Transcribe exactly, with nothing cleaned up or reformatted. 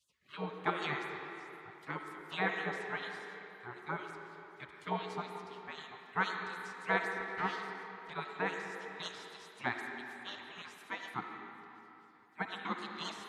Your gadgets are those of various races, are those that cause us to be of great distress and grief, to the less, least distress with feverish favour. When you look at these